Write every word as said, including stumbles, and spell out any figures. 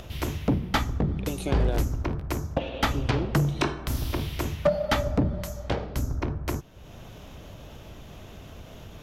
en general. Uh-huh.